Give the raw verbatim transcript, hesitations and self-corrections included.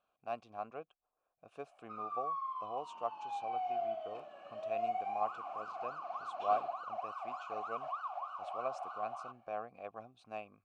nineteen hundred, a fifth removal, the whole structure solidly rebuilt, containing the martyred president, his wife, and their three children, as well as the grandson bearing Abraham's name.